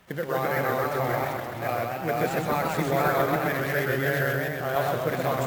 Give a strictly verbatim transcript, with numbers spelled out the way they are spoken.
Give it Ryan all the time. Uh, with this epoxy water, we penetrated there. I also put it on